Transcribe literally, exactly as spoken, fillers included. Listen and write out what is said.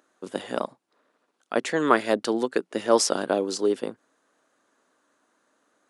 of the hill. I turned my head to look at the hillside I was leaving.